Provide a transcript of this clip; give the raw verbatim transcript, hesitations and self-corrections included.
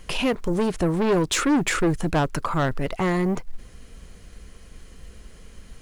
can't believe the real true truth about the carpet, and